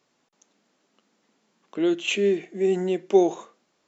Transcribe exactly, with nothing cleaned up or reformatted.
включи винни пух